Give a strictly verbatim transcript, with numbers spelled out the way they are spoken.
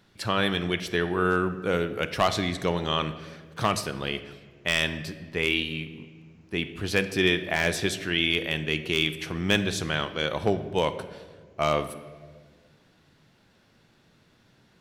time in which there were uh, atrocities going on constantly, and they they presented it as history, and they gave tremendous amount, a whole book of